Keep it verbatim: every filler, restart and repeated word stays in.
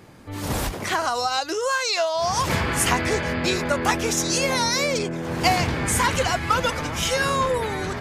変わるわよ。サクビートたけしイエーイ。えさくらももこヒュー